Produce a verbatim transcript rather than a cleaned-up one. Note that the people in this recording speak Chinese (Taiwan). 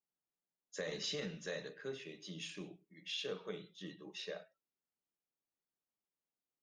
在现在的科学技术与社会制度下